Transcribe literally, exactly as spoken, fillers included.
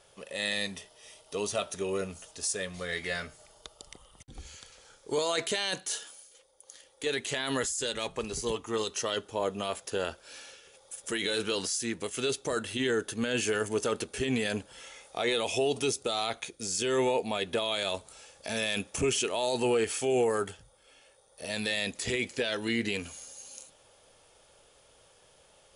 and those have to go in the same way again. Well, I can't get a camera set up on this little Gorilla tripod enough to for you guys to be able to see, but for this part here to measure without the pinion, I gotta hold this back, zero out my dial, and then push it all the way forward and then take that reading.